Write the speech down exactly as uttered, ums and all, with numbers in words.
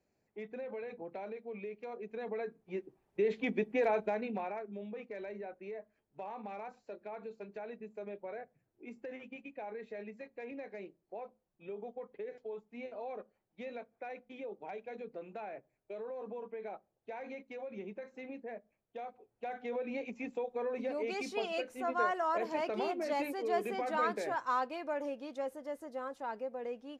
इतने बड़े घोटाले को लेके और इतने बड़े देश की वित्तीय राजधानी महाराष्ट्र मुंबई कहलाई जाती है, वहां महाराष्ट्र सरकार जो संचालित इस समय पर है, इस तरीके की कार्यशैली से कहीं ना कहीं बहुत लोगों को ठेस पहुंचती है और ये लगता है कि ये भाई का जो धंधा है करोड़ों अरबों रुपए का, क्या ये केवल यहीं तक सीमित है? क्या क्या केवल ये इसी सौ करोड़ या एक ही पद तक सीमित है? एक सवाल और है कि जैसे जैसे जांच आगे बढ़ेगी, जैसे जैसे जांच आगे बढ़ेगी,